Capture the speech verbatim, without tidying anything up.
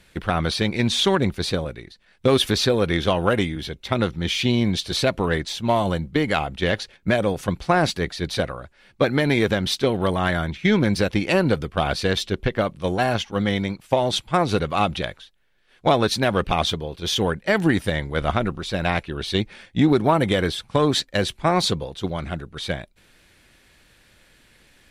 promising in sorting facilities. Those facilities already use a ton of machines to separate small and big objects, metal from plastics, et cetera. But many of them still rely on humans at the end of the process to pick up the last remaining false positive objects. While it's never possible to sort everything with one hundred percent accuracy, you would want to get as close as possible to one hundred percent.